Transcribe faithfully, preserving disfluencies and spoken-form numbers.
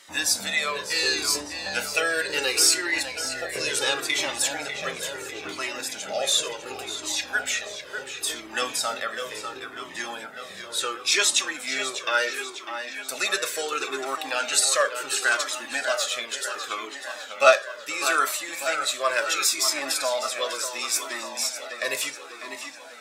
This video is the third in a series. Hopefully there's an annotation on the screen that brings you through the playlist. There's also a link in the description to notes on everything that we're doing. So just to review, I've, I've deleted the folder that we were working on just to start from scratch because we've made lots of changes to the code. But these are a few things you want to have G C C installed as well as these things. And if you, and if you